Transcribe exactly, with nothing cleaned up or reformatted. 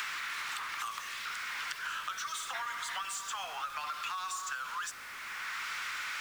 A true story was once told about a pastor who is...